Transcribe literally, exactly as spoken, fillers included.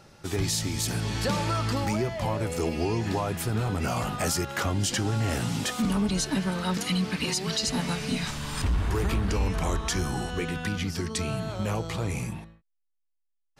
Holiday season. Be a part of the worldwide phenomenon as it comes to an end. Nobody's ever loved anybody as much as I love you. Breaking Dawn Part two, rated P G thirteen, now playing.